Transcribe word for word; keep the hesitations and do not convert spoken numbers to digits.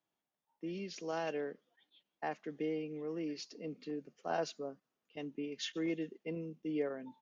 These latter, after being released into the plasma, can be excreted in the urine.